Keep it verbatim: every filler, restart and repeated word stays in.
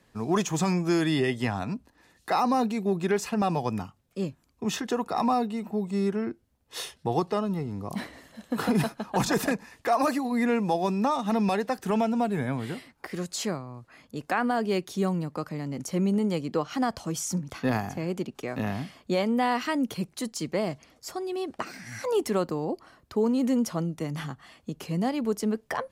우리 조상들이 얘기한 까마귀 고기를 삶아 먹었나? 예. 그럼 실제로 까마귀 고기를 먹었다는 얘기인가? 어쨌든 까마귀 고기를 먹었나 하는 말이 딱 들어맞는 말이네요. 그죠? 그렇죠. 이 까마귀의 기억력과 관련된 재밌는 얘기도 하나 더 있습니다. 예. 제가 해드릴게요. 예. 옛날 한 객주집에 손님이 많이 들어도 돈이 든 전대나 이 개나리 보찜을 깜빡